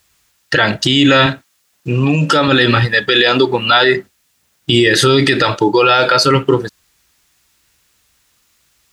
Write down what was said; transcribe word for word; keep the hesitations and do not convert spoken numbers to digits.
tranquila, nunca me la imaginé peleando con nadie y eso de que tampoco le haga caso a los profesores